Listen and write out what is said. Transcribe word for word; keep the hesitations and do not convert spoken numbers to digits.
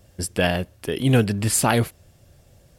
is that, you know, the decipher